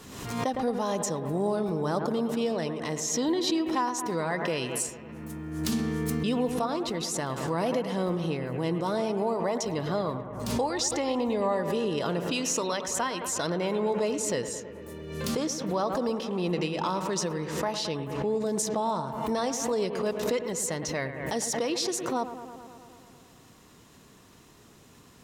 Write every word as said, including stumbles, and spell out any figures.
that provides a warm, welcoming feeling as soon as you pass through our gates. You will find yourself right at home here when buying or renting a home, or staying in your R V on a few select sites on an annual basis. This welcoming community offers a refreshing pool and spa, nicely equipped fitness center, a spacious club,